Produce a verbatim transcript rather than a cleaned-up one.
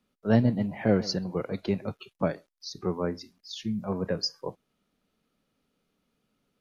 Lennon and Harrison were again occupied supervising string overdubs for